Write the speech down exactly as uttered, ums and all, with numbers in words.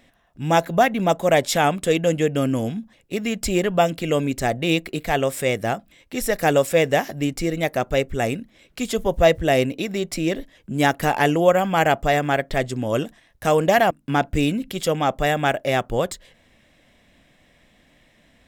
Mak badi ma koracham to idonjo Donholm, idhi tir bang' kilomita adek ikalo fedha, kisekalo fedha dhi tir nyaka pipeline, kichopo pipeline idhi tir nyaka aluora mar apaya mar Taj Mahal, kaw ndara mapiny kichomo apaya mar airport.